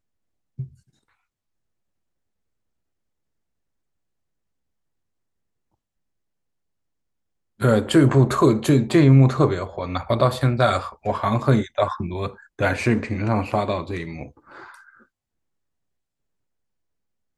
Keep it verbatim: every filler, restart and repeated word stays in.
对，这部特这这一幕特别火，哪怕到现在，我还可以到很多短视频上刷到这一幕。